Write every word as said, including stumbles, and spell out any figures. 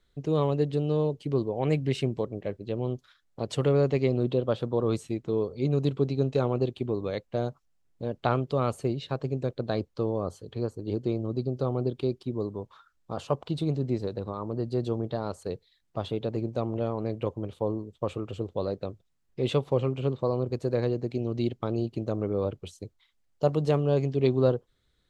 কিন্তু আমাদের জন্য কি বলবো অনেক বেশি ইম্পর্টেন্ট আর কি। যেমন আহ, ছোটবেলা থেকে এই নদীটার পাশে বড় হয়েছি, তো এই নদীর প্রতি কিন্তু আমাদের কি বলবো একটা আহ, টান তো আছেই, সাথে কিন্তু একটা দায়িত্বও আছে। ঠিক আছে, যেহেতু এই নদী কিন্তু আমাদেরকে কি বলবো আহ, সবকিছু কিন্তু দিয়েছে। দেখো আমাদের যে জমিটা আছে পাশে, এটাতে কিন্তু আমরা অনেক রকমের ফল ফসল টসল ফলাইতাম। এইসব ফসল টসল ফলানোর ক্ষেত্রে দেখা যেত কি নদীর পানি কিন্তু আমরা ব্যবহার করছি। তারপর যে আমরা কিন্তু রেগুলার